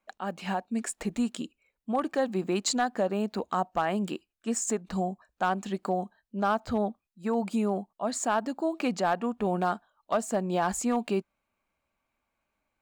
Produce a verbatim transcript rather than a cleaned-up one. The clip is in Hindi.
आध्यात्मिक स्थिति की मुड़कर विवेचना करें तो आप पाएंगे कि सिद्धों, तांत्रिकों, नाथों, योगियों और साधकों के जादू टोना और सन्यासियों के